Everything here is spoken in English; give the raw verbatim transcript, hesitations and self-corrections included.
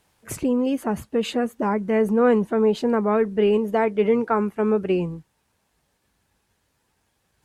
Extremely suspicious that there's no information about brains that didn't come from a brain.